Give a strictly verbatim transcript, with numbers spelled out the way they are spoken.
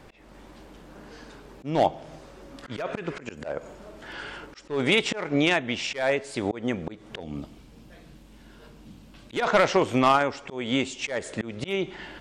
Но я предупреждаю, что вечер не обещает сегодня быть томным. Я хорошо знаю, что есть часть людей,